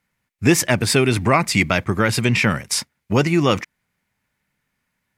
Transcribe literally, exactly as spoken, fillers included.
This episode is brought to you by Progressive Insurance. Whether you love